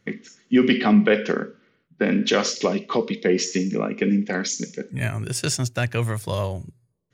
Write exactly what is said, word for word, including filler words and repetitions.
Right? You become better than just like copy pasting like an entire snippet. Yeah, the system Stack Overflow